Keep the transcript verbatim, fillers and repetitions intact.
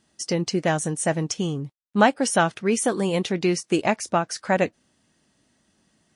In two thousand seventeen, Microsoft recently introduced the Xbox Credit